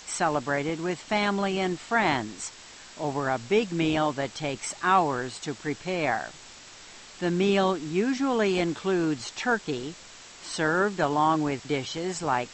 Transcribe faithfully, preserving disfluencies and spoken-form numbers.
celebrated with family and friends over a big meal that takes hours to prepare. The meal usually includes turkey, served along with dishes like